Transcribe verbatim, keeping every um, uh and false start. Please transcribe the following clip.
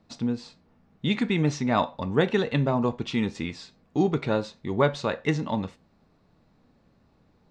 customers, you could be missing out on regular inbound opportunities, all because your website isn't on the